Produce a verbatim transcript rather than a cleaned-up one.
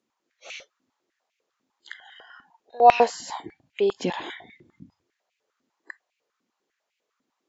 уаз питер